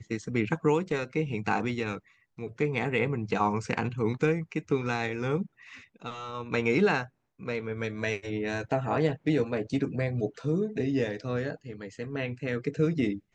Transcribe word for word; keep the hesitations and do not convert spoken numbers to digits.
thì sẽ bị rắc rối cho cái hiện tại bây giờ. Một cái ngã rẽ mình chọn sẽ ảnh hưởng tới cái tương lai lớn. Ờ, mày nghĩ là mày mày mày mày à, tao hỏi nha, ví dụ mày chỉ được mang một thứ để về thôi á thì mày sẽ mang theo cái thứ gì?